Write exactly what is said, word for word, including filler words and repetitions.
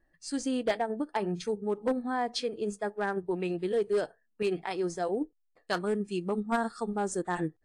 Suzy đã đăng bức ảnh chụp một bông hoa trên Instagram của mình với lời tựa "Quên ai yêu dấu". Cảm ơn vì bông hoa không bao giờ tàn.